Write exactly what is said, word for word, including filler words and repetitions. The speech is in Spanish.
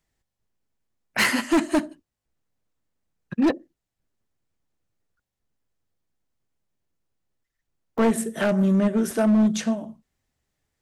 Pues a mí me gusta mucho.